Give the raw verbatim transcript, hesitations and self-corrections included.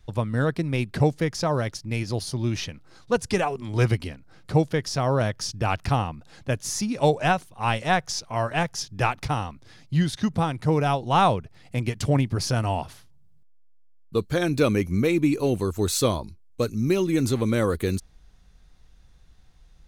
of American-made Cofix R X nasal solution. Let's get out and live again. Cofix R X dot com. That's C O F I X R X dot com. Use coupon code OUTLOUD and get twenty percent off. The pandemic may be over for some, but millions of Americans